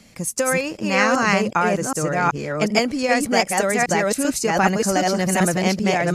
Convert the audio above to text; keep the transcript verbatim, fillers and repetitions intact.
Story now, they are the story here. And N P R's Black Stories, Black Truths, you'll find a collection of some of N P R's